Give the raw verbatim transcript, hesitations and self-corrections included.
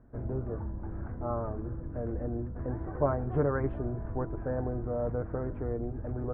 business, um, and, and, and supplying generations worth of families uh, their furniture, and, and we look